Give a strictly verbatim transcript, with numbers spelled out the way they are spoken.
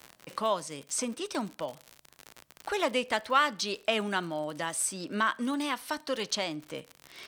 cose, sentite un po'. Quella dei tatuaggi è una moda, sì, ma non è affatto recente.